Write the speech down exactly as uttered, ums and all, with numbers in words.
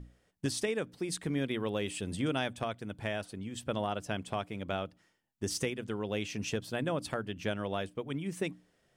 The state of police-community relations, you and I have talked in the past, and you spent a lot of time talking about the state of the relationships. And I know it's hard to generalize, but when you think